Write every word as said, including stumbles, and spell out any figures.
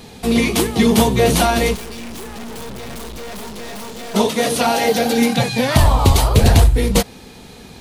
क्यों हो गए सारे हो गए सारे जंगली इकट्ठे।